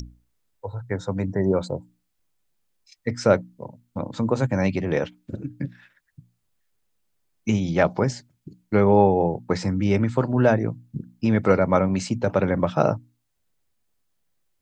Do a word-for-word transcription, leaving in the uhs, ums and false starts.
cosas que son bien tediosas. Exacto. No, son cosas que nadie quiere leer. Y ya pues, luego pues envié mi formulario y me programaron mi cita para la embajada.